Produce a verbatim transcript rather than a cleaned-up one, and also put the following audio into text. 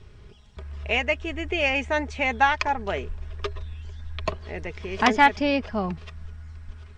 ए देखी दीदी ऐसा छेदा करबे। ए देखी। अच्छा ठीक हो।